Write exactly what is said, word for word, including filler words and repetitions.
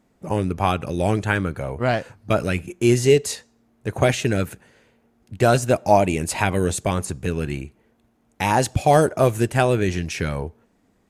on the pod a long time ago. Right. But like, is it the question of, does the audience have a responsibility as part of the television show